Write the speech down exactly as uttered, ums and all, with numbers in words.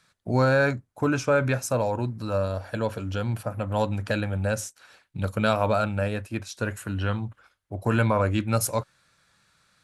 وكل شوية بيحصل عروض آه، حلوة في الجيم، فاحنا بنقعد نكلم الناس، نقنعها بقى ان هي تيجي تشترك في الجيم. وكل ما بجيب ناس